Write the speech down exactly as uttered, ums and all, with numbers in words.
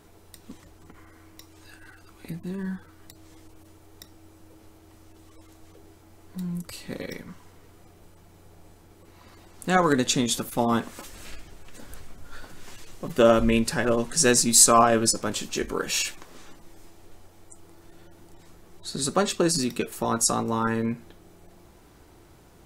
Out of the way there. Okay. Now we're going to change the font of the main title, because as you saw, it was a bunch of gibberish. So there's a bunch of places you get fonts online.